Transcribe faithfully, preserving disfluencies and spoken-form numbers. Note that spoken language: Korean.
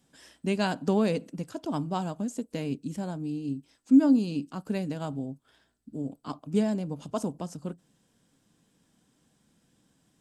내가 너의 내 카톡 안 봐라고 했을 때 이 사람이 분명히 아 그래 내가 뭐 뭐 아 미안해 뭐 바빠서 못 봤어 그렇게